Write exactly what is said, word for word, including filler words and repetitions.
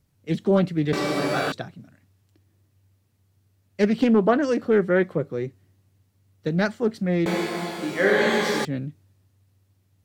is going to be destroyed by this documentary. It became abundantly clear very quickly that Netflix made the arrogant decision